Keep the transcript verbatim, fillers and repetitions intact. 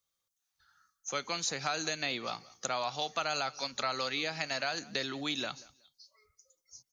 Fue concejal de Neiva, trabajó para la Contraloría General del Huila.